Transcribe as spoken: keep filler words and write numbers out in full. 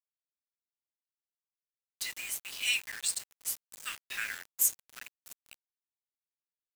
to these behaviors, to these thought patterns.